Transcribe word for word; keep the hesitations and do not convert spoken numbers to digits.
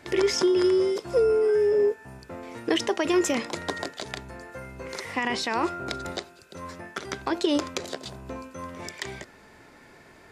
Пришли. Ну что, пойдемте. Хорошо. Окей.